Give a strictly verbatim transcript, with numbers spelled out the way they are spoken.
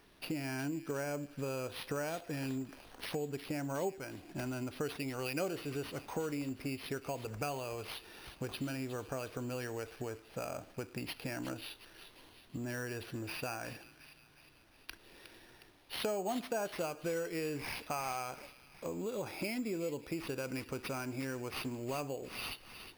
can grab the strap and fold the camera open. And then the first thing you really notice is this accordion piece here called the bellows, which many of you are probably familiar with with, uh, with these cameras. And there it is from the side. So once that's up, there is uh, a little handy little piece that Ebony puts on here with some levels.